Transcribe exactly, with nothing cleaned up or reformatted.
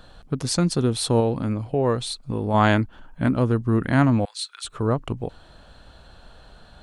But the sensitive soul in the horse, the lion, and other brute animals is corruptible.